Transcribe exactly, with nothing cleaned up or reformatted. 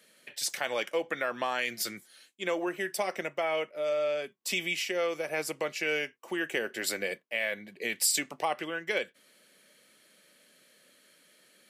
it just kind of like opened our minds. And, you know, we're here talking about a T V show that has a bunch of queer characters in it, and it's super popular and good.